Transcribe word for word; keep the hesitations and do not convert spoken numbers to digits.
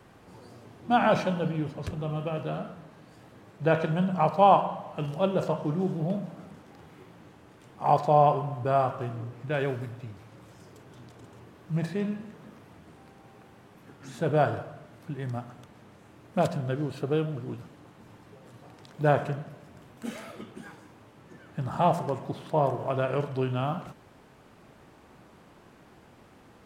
ما عاش النبي صلى الله عليه وسلم بعدها، لكن من عطاء المؤلفة قلوبهم عطاء باق إلى يوم الدين، مثل السبايا في الإماء، مات النبي والسبايا موجودة، لكن إن حافظ الكفار على عرضنا